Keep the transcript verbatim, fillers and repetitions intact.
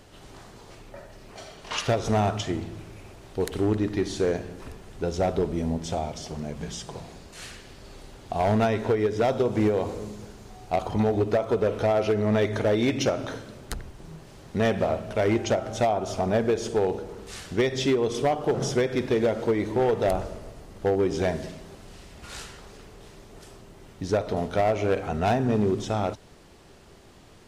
Šta znači potruditi se da zadobijemo Carstvo nebesko? A onaj koji je zadobio, ako mogu tako da kažem, onaj krajičak neba, krajičak Carstva nebeskog, veći je od svakog svetitelja koji hoda po ovoj zemlji. I zato on kaže, a najmeni u carstvu